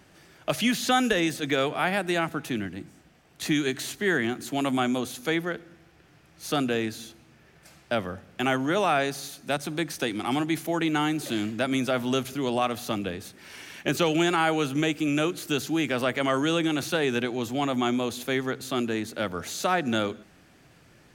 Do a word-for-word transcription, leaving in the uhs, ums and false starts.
A few Sundays ago, I had the opportunity to experience one of my most favorite Sundays ever. And I realize that's a big statement. I'm gonna be forty-nine soon. That means I've lived through a lot of Sundays. And so when I was making notes this week, I was like, am I really gonna say that it was one of my most favorite Sundays ever? Side note,